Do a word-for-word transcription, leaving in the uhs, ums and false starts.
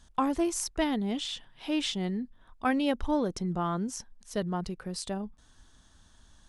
"Are they Spanish, Haitian, or Neapolitan bonds?" said Monte Cristo.